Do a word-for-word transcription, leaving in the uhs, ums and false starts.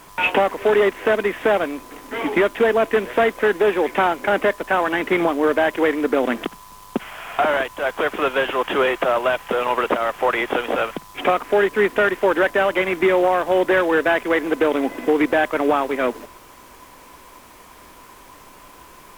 Chicago forty-eight seventy-seven. If you have two eight left in sight, cleared visual. Ta contact the tower nineteen one. We're evacuating the building. All right, uh, clear for the visual, two eight uh, left and over the tower, forty-eight seventy-seven. Chicago forty-three thirty-four, direct Allegheny V O R, hold there. We're evacuating the building. We'll be back in a while, we hope.